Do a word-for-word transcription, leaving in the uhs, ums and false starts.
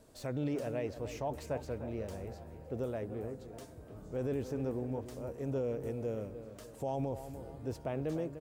suddenly arise, for shocks that suddenly arise to the livelihoods, whether it's in the room of, uh, in the in the form of this pandemic